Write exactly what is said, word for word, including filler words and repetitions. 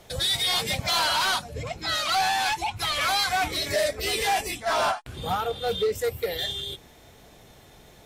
ಭಾರತ ದೇಶಕ್ಕೆ